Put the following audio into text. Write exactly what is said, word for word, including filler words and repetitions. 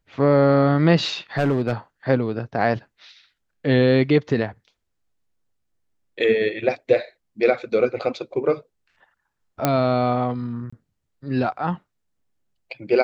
فماشي، حلو ده حلو ده، تعالى. آه، جبت لعب. آه، اللاعب ده بيلعب في الدوريات الخمسة الكبرى. أم... لا. كان بيلعب